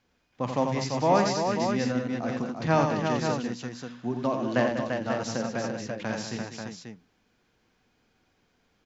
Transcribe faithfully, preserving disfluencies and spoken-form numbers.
But from his voice, I could tell that Jason would not let another setback impress him.